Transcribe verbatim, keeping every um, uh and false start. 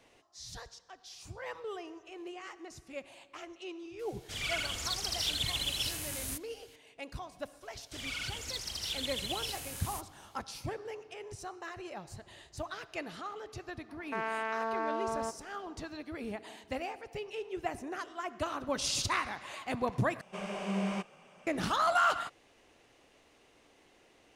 such a trembling in the atmosphere and in you. There's a power that can cause a trembling in me and cause the flesh to be shaken, and there's one that can cause a trembling in somebody else. So I can holler to the degree, I can release a sound to the degree that everything in you that's not like God will shatter and will break and holler.